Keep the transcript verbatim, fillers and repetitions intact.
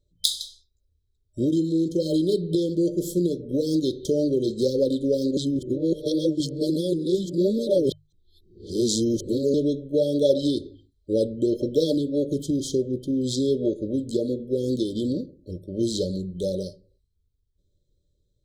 buli muntu alina eddembe okufuna eggwanga ettongole gy'abalirwanga eggwanga lye wadde okugaanibwa okukyusa obutuuze bwe okubuggya mu ggwanga erimu okubuzza mu ddala.